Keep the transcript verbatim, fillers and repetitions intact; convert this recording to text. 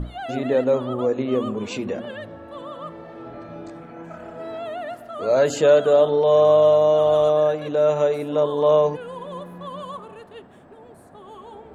تجد له وليا مرشدا وأشهد أن لا إله إلا الله